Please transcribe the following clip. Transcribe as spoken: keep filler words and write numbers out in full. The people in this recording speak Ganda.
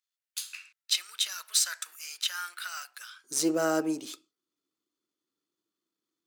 kimu kyakusatu ekyankaaga ziba abiri.